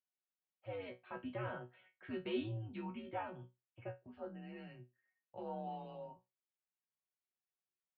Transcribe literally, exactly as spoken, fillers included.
해 밥이랑 그 메인 요리랑 해 갖고서는 어